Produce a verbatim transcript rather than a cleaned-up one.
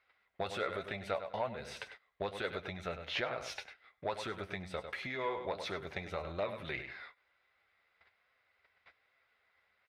Whatsoever things are honest, whatsoever things are just, whatsoever things are pure, whatsoever things are lovely,